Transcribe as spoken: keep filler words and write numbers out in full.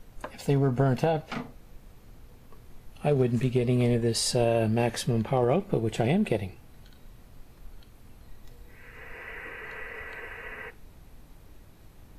if they were burnt up, I wouldn't be getting any of this uh, maximum power output, which I am getting.